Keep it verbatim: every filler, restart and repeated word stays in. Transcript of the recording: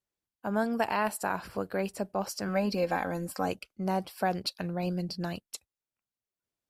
Among the air staff were Greater Boston radio veterans like Ned French and Raymond Knight.